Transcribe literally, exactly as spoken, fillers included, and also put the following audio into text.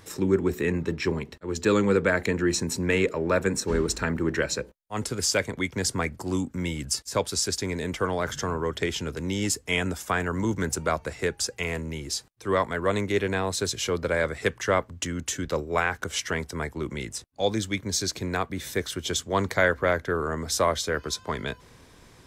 fluid within the joint. I was dealing with a back injury since May eleventh, so it was time to address it. On to the second weakness, my glute medius. This helps assisting in internal external rotation of the knees and the finer movements about the hips and knees. Throughout my running gait analysis, it showed that I have a hip drop due to the lack of strength in my glute medius. All these weaknesses cannot be fixed with just one chiropractor or a massage therapist appointment.